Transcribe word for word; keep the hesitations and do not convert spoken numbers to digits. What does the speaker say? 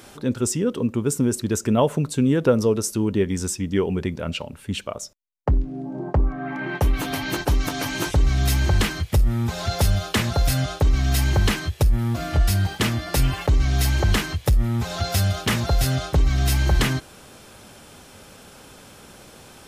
interessiert und du wissen willst, wie das genau funktioniert, dann solltest du dir dieses Video unbedingt anschauen. Viel Spaß!